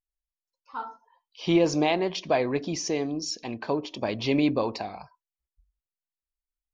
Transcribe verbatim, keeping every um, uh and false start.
He is managed by Ricky Simms and coached by Jimmy Bota.